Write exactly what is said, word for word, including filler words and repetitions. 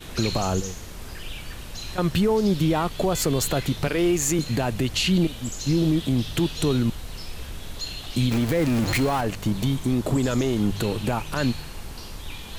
globale. Campioni di acqua sono stati presi da decine di fiumi in tutto il mondo. I livelli più alti di inquinamento da anni